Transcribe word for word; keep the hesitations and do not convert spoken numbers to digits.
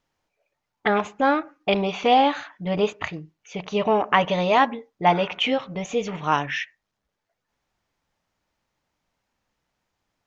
Instinct aimait faire de l'esprit, ce qui rend agréable la lecture de ses ouvrages.